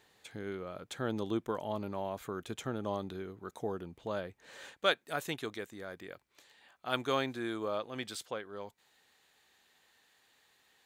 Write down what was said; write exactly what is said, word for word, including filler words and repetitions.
to uh, turn the looper on and off, or to turn it on to record and play. But I think you'll get the idea. I'm going to, uh, let me just play it real